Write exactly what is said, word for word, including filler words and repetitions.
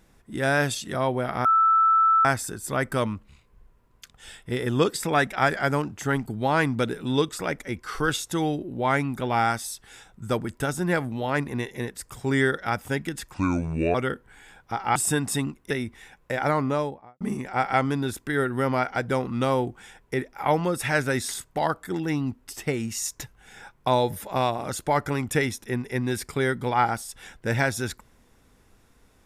Yes, Yahweh, I ask. It's like um, it, it looks like I I don't drink wine, but it looks like a crystal wine glass, though it doesn't have wine in it, and it's clear. I think it's clear water. I, I'm sensing a. I don't know. I mean, I, I'm in the spirit realm. I, I don't know. It almost has a sparkling taste of uh, a sparkling taste in, in this clear glass that has this